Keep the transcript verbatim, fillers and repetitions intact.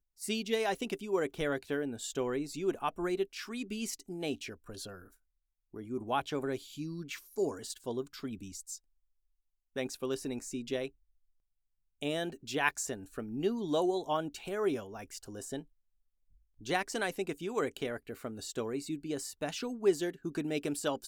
C J, I think if you were a character in the stories, you would operate a tree beast nature preserve, where you would watch over a huge forest full of tree beasts. Thanks for listening, C J. And Jackson from New Lowell, Ontario likes to listen. Jackson, I think if you were a character from the stories, you'd be a special wizard who could make himself